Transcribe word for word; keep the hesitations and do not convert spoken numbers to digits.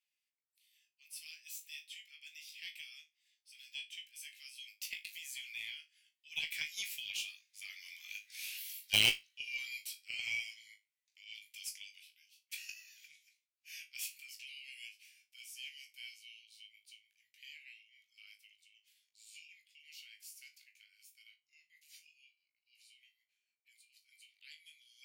Und zwar ist der Typ aber nicht Hacker, sondern der Typ ist ja quasi so ein Tech-Visionär oder K I-Forscher, sagen wir mal. Ja. Und, ähm, und das glaube ich nicht. Also das glaube ich nicht, dass jemand, der so, so, so ein Imperium leitet und so, so ein komischer Exzentriker ist, der da irgendwo auf so einem, in so, in so einem eigenen